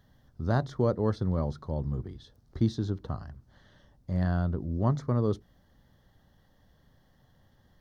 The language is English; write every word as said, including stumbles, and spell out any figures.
That's what Orson Welles called movies, pieces of time. And once one of those